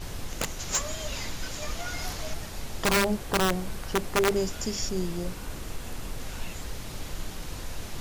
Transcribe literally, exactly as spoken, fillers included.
трум трум четыре стихии